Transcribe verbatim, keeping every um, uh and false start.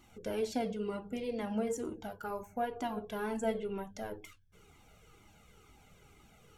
utaisha Jumapili na mwezi utakaofuata utaanza Jumatatu.